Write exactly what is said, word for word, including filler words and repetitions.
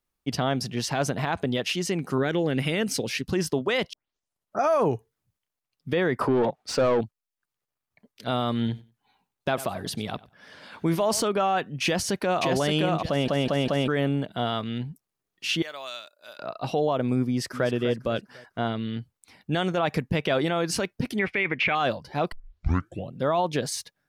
times. It just hasn't happened yet. She's in Gretel and Hansel. She plays the witch. Oh, very cool. So, um, that fires me up. We've also got Jessica, Jessica Alain playing playing playing playing. Um, she had a, a whole lot of movies credited, but um, none that I could pick out. You know, it's like picking your favorite child. How can you pick one? They're all just